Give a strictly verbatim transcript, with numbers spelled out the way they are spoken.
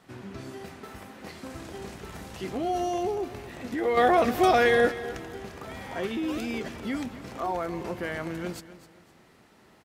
Oh, you are on fire! I, you, oh, I'm, okay, I'm invincible.